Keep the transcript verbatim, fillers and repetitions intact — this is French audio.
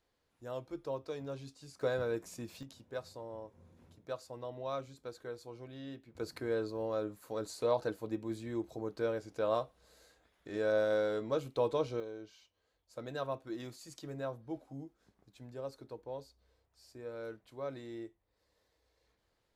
Il y a un peu de temps en temps une injustice quand même avec ces filles qui percent en, qui percent en un mois juste parce qu'elles sont jolies et puis parce qu'elles ont, elles font, elles sortent, elles font des beaux yeux aux promoteurs, et cetera. Et euh, moi, je, de temps en temps, je, je- ça m'énerve un peu. Et aussi, ce qui m'énerve beaucoup, et tu me diras ce que t'en penses, c'est, euh, tu vois, les,